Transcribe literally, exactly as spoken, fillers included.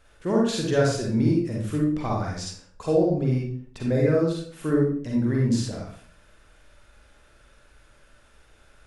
George suggested meat and fruit pies, cold meat, tomatoes, fruit, and green stuff.